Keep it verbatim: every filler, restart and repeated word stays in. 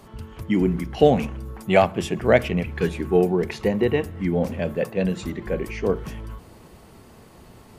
You wouldn't be pulling the opposite direction because you've overextended it. You won't have that tendency to cut it short.